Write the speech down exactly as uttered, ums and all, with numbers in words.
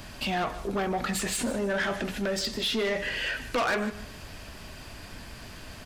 out way more consistently than I have been for most of this year. But I'm